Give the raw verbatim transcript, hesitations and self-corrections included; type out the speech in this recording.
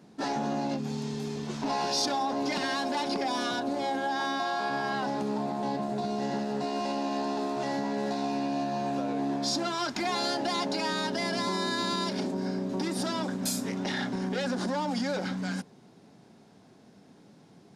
쫓겨나가 아니라 쫓겨나가 아니라 This song is from you.